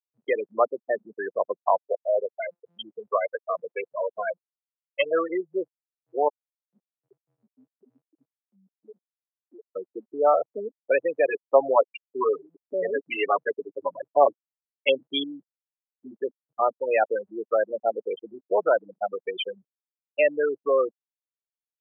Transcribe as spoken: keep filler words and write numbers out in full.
get as much attention for yourself as possible all the time, so you can drive the conversation all the time. And there is this world like the P R thing, but I think that is somewhat true in this medium. I'm thinking about my son, and he he's just constantly out there, and he was driving the conversation. He's still driving the conversation, and there's those